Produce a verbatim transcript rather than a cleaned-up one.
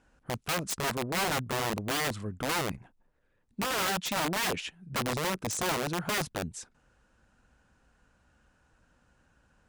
Her thoughts never wandered by where the walls were glowing. Nor had she a wish that was not the same as her husband's.